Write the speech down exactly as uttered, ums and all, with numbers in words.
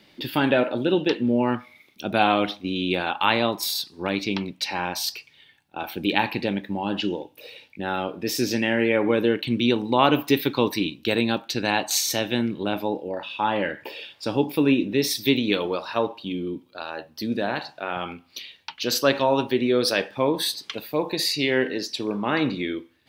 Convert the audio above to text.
To find out a little bit more about the uh, I E L T S writing task uh, for the academic module. Now, this is an area where there can be a lot of difficulty getting up to that seven level or higher. So hopefully this video will help you uh, do that. Um, just like all the videos I post, the focus here is to remind you